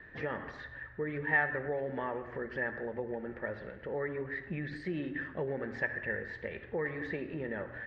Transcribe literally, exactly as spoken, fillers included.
jumps, where you have the role model, for example, of a woman president, or you you see a woman secretary of state, or you see, you know,